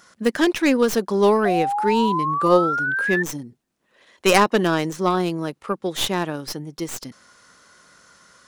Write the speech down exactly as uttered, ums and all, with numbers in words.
The country was a glory of green and gold and crimson, the Apennines lying like purple shadows in the distance.